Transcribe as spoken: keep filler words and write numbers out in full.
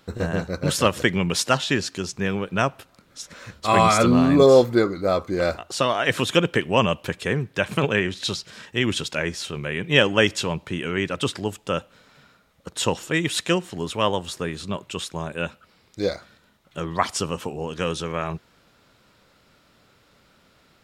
Uh, must have thing with moustaches because Neil McNabb springs oh, I to mind. love Neil McNabb, yeah. So if I was going to pick one, I'd pick him. Definitely, he was just he was just ace for me. And yeah, later on, Peter Reid. I just loved the a tough. He was skillful as well. Obviously, he's not just like a yeah a rat of a footballer that goes around.